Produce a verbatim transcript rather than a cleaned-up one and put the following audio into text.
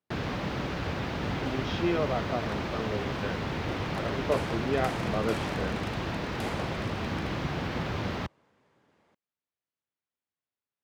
Misio bakarra izango dute. Herriko zuria babesten.